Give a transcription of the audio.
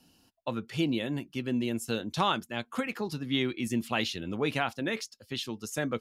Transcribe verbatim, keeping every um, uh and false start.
of opinion given the uncertain times. Now, critical to the view is inflation. And the week after next, official December